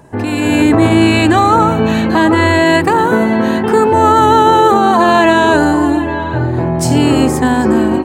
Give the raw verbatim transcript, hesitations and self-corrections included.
君の羽が雲を払う小さな